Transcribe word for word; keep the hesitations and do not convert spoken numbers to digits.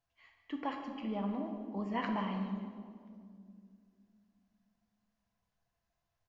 Tout particulièrement aux Arbailles.